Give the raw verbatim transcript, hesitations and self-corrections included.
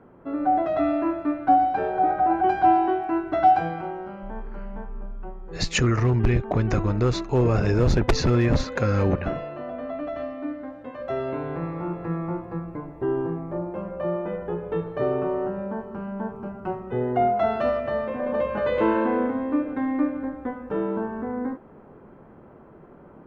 Schul Rumble cuenta con dos O V As de dos episodios cada una.